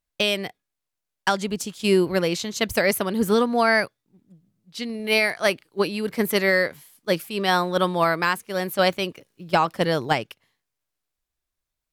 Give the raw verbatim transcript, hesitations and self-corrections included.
in L G B T Q relationships, there is someone who's a little more generic, like what you would consider like female, a little more masculine. So I think y'all could have like